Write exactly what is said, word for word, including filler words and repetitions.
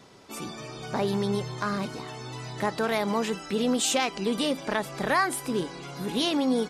по имени Ая, которая может перемещать людей в пространстве, времени